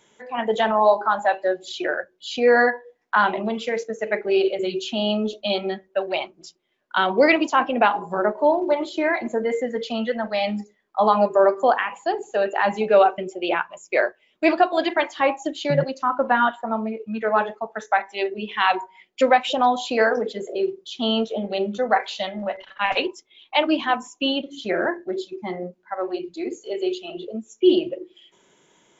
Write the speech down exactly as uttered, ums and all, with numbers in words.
kind of the general concept of shear. Shear, um, and wind shear specifically, is a change in the wind. Um, we're going to be talking about vertical wind shear, and so this is a change in the wind along a vertical axis, so it's as you go up into the atmosphere. We have a couple of different types of shear that we talk about from a meteorological perspective. We have directional shear, which is a change in wind direction with height, and we have speed shear, which you can probably deduce is a change in speed.